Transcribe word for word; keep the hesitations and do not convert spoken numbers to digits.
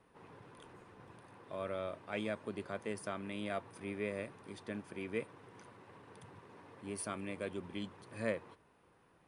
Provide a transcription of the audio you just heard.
और आइए आपको दिखाते हैं, सामने ही आप फ्रीवे है, ईस्टर्न फ्रीवे। ये सामने का जो ब्रिज है